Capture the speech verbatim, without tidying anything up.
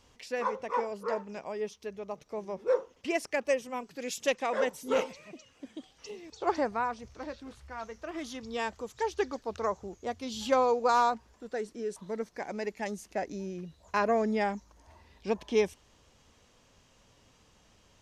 Krzewy takie ozdobne, o jeszcze dodatkowo. Pieska też mam, który szczeka obecnie. Trochę warzyw, trochę truskawek, trochę ziemniaków, każdego po trochu. Jakieś zioła, tutaj jest borówka amerykańska i aronia, rzodkiew.